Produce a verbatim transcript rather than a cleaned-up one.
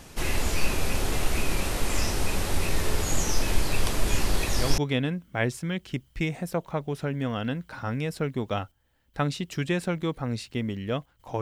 영국에는 말씀을 깊이 해석하고 설명하는 강해 설교가 당시 주제 설교 방식에 밀려